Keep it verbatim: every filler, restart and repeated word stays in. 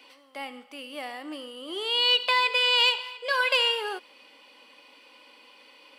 ತಂತಿಯ ಮೀಟದೆ ನುಡಿಯು